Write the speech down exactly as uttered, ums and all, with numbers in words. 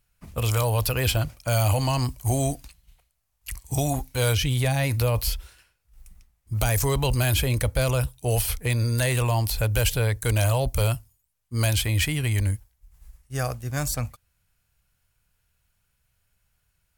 Dat is wel wat er is, hè. Uh, Homam, hoe, hoe uh, zie jij dat bijvoorbeeld mensen in Capelle of in Nederland het beste kunnen helpen mensen in Syrië nu? Ja, die mensen